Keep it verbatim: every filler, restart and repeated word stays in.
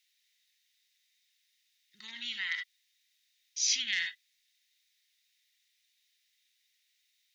ゴミは死が